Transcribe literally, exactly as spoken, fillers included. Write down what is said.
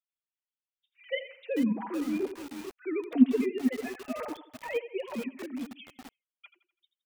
Le contenu de cette accord a été rendu public.